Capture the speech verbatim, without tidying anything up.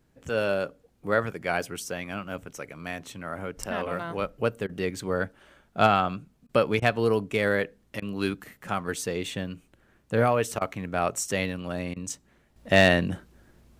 the wherever the guys were staying. I don't know if it's like a mansion or a hotel or know. what what their digs were. Um, but we have a little Garrett and Luke conversation. They're always talking about staying in lanes, and